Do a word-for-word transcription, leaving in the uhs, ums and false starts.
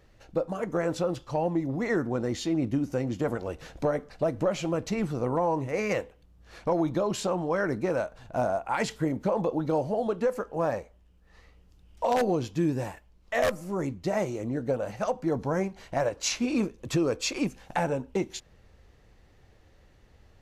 But my grandsons call me weird when they see me do things differently, like brushing my teeth with the wrong hand. Or we go somewhere to get a, a ice cream cone, but we go home a different way. Always do that every day, and you're going to help your brain at achieve, to achieve at an ex